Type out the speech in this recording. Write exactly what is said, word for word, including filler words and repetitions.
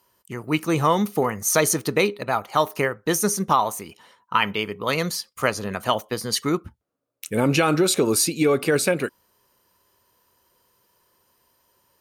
your weekly home for incisive debate about healthcare business and policy. I'm David Williams, president of Health Business Group. And I'm John Driscoll, the C E O of CareCentric.